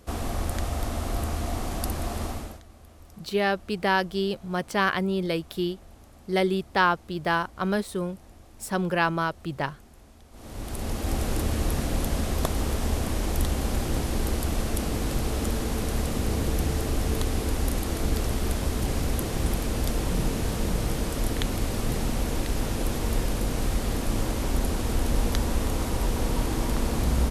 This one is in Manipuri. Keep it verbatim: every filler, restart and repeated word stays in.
ꯖꯌꯄꯤꯗꯥꯒꯤ ꯃꯆꯥ ꯑꯅꯤ ꯂꯩꯈꯤ, ꯂꯂꯤꯇꯥꯄꯤꯗ ꯑꯃꯁꯨꯡ ꯁꯝꯒ꯭ꯔꯥꯃꯄꯤꯗ꯫